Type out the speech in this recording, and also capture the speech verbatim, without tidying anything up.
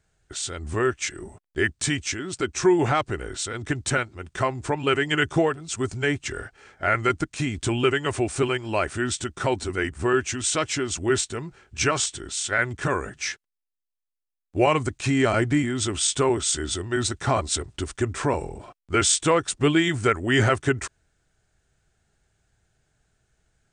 and virtue. It teaches that true happiness and contentment come from living in accordance with nature, and that the key to living a fulfilling life is to cultivate virtues such as wisdom, justice, and courage. One of the key ideas of Stoicism is the concept of control. The Stoics believe that we have control